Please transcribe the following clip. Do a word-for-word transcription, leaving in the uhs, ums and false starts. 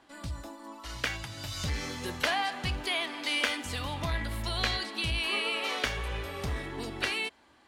The perfect ending to a wonderful